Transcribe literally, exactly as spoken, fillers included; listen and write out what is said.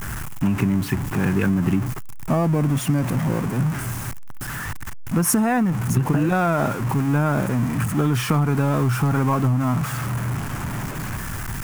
ممكن يمسك ريال مدريد. اه برضو سمعت الحوار ده، بس هانت كلها كلها يعني خلال الشهر ده او الشهر اللي بعده هنعرف.